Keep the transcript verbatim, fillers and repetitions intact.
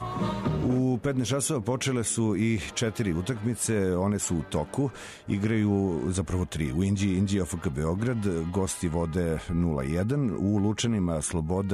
U petnaest časova počele su i četiri utakmice, one su u toku, igraju zapravo tri. U Inđiji, Inđija F K Beograd, gosti vode nula jedan, u Lučanima Sloboda